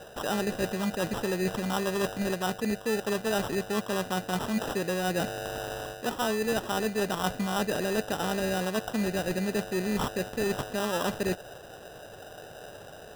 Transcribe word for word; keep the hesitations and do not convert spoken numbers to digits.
ahli fadimanka bisha labaiyo tobnaad labada kun iyo labaatan iyo kow qodobadaas iyo kuwo kala faahfaahsan kusoo dhawaada. waxaa weli xaaladooda caafimaad lala tacaalayaa laba ka mid a ciidamada booliiska tayska oo afar